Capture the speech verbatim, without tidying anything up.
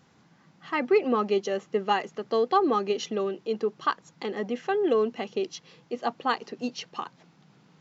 Hybrid mortgages divides the total mortgage loan into parts and a different loan package is applied to each part.